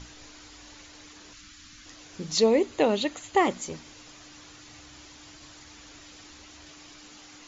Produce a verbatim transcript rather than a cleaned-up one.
Джой тоже кстати.